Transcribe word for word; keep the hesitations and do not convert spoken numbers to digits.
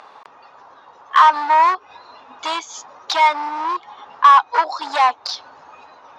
Hameau d'Escagny à Aurillac